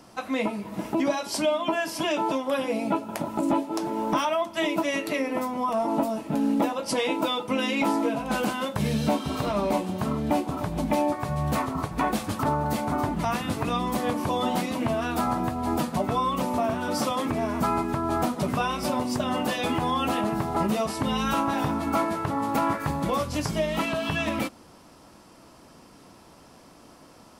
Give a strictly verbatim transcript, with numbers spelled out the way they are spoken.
Me, you have slowly slipped away. I don't think that anyone would ever take the place, girl, of you. Oh. I am longing for you now. I wanna find some now, to find some Sunday morning and your smile. Won't you stay?